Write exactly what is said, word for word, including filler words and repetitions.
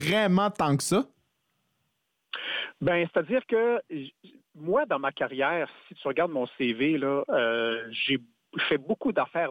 vraiment tant que ça? Ben, c'est-à-dire que moi, dans ma carrière, si tu regardes mon C V, là, euh, j'ai fait beaucoup d'affaires